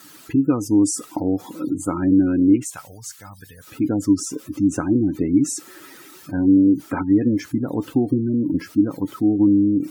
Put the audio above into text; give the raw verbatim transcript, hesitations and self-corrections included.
Pegasus auch seine nächste Ausgabe der Pegasus Designer Days. Ähm, da werden Spieleautorinnen und Spieleautoren